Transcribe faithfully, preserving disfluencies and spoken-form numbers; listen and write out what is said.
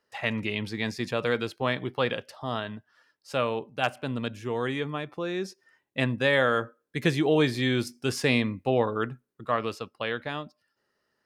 ten games against each other at this point. We played a ton. So that's been the majority of my plays. And there, because you always use the same board, regardless of player count,